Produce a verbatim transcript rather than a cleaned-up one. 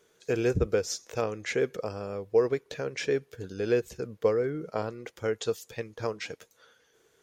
Elizabeth Township, uh, Warwick Township, Lilith Borough, and parts of Penn Township.